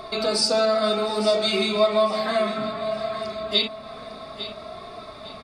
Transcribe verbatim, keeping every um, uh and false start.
تساءلون به والأرحام